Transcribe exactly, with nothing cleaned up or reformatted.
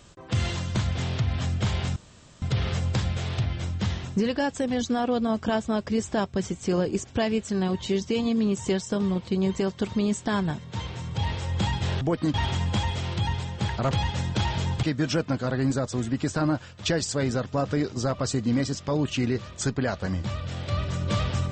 Делегация Международного Красного Креста посетила исправительное учреждение Министерства внутренних дел Туркменистана. Ботник. Бюджетных организаций Узбекистана часть своей зарплаты за последний месяц получили цыплятами.